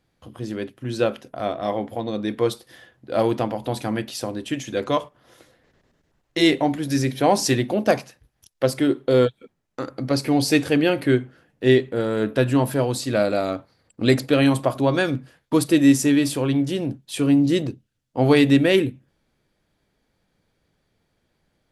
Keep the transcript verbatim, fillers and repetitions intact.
L'entreprise il va être plus apte à, à reprendre des postes à haute importance qu'un mec qui sort d'études, je suis d'accord. Et en plus des expériences, c'est les contacts. Parce que euh, parce qu'on sait très bien que, et tu as dû en faire aussi la, la- l'expérience par toi-même, poster des C V sur LinkedIn, sur Indeed, envoyer des mails.